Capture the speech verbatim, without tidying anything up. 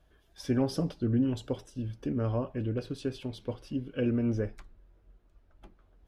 C'est l'enceinte de l'Union sportive Témara et de l'Association sportive El Menzeh.